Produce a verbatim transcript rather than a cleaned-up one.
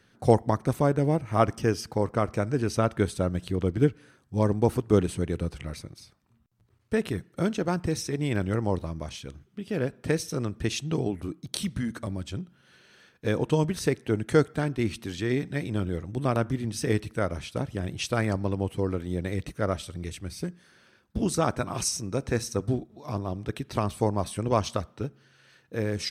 Korkmakta fayda var. Herkes korkarken de cesaret göstermek iyi olabilir. Warren Buffett böyle söylüyordu hatırlarsanız. Peki, önce ben Tesla'ya niye inanıyorum, oradan başlayalım. Bir kere Tesla'nın peşinde olduğu iki büyük amacın e, otomobil sektörünü kökten değiştireceğine inanıyorum. Bunlardan birincisi elektrikli araçlar. Yani içten yanmalı motorların yerine elektrikli araçların geçmesi. Bu zaten aslında Tesla bu anlamdaki transformasyonu başlattı. E,